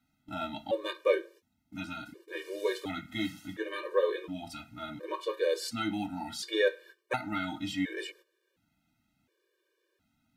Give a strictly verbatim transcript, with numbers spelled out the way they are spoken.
um, on that boat. There's a, they've always got a good, a good amount of row in the water, um, much like a snowboarder or a skier. That rail is used.